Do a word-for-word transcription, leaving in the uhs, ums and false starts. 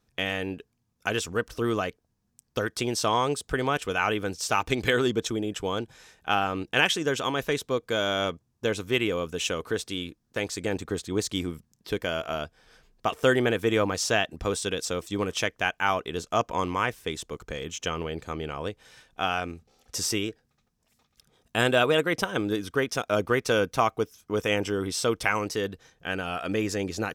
And I just ripped through like thirteen songs pretty much without even stopping barely between each one. Um, and actually, there's on my Facebook, uh, there's a video of the show. Christy, thanks again to Christy Whiskey, who took a, a about thirty minute video of my set and posted it. So if you want to check that out, it is up on my Facebook page, John Wayne Comunale, um, to see. And uh, we had a great time. It was great, to, uh, great to talk with, with Andrew. He's so talented and uh, amazing. He's not